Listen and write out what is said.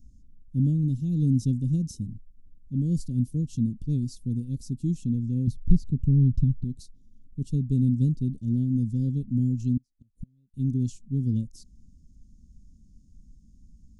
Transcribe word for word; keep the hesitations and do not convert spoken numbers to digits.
among the highlands of the Hudson, a most unfortunate place for the execution of those piscatory tactics which had been invented along the velvet margins of quiet English rivulets.